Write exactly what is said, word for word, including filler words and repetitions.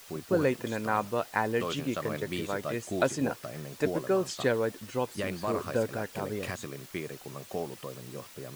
ꯑꯀꯣꯏꯕ ꯂꯩꯇꯅ ꯅꯥꯕ ꯑꯦꯂꯔꯖꯤꯒꯤ ꯀꯟꯖꯛꯇꯤꯚꯥꯏꯇꯤꯁ ꯑꯁꯤꯅ ꯇꯤꯄꯤꯀꯦꯜ ꯁ꯭ꯇꯦꯔꯣꯏꯗ ꯗ꯭ꯔꯣꯞꯁꯤꯡꯁꯨ ꯗꯔꯀꯥꯔ ꯇꯥꯕ ꯌꯥꯏ.